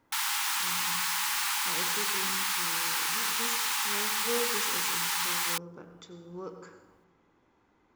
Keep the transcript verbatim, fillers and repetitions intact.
Um, are also going to not just travel just as in travel but to work